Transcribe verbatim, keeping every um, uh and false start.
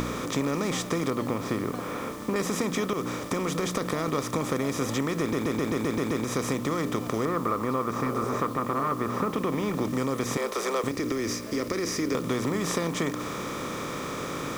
na esteira do Conselho. Nesse sentido, temos destacado as conferências de Medellín, sessenta e oito, Puebla, mil novecentos e setenta e nove, Santo Domingo, mil novecentos e noventa e dois e Aparecida, dois mil e sete,